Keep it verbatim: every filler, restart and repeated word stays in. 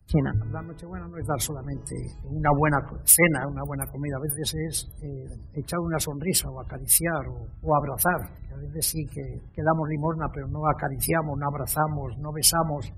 cena. La Nochebuena no es dar solamente una buena cena, una buena comida, a veces es eh, echar una sonrisa o acariciar o, o abrazar. A veces sí que, que damos limosna, pero no acariciamos, no abrazamos, no besamos.